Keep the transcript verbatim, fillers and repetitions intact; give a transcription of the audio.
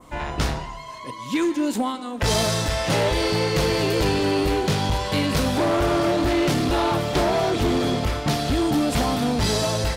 and you just wanna work. Hey, is the world enough for you? You just wanna work.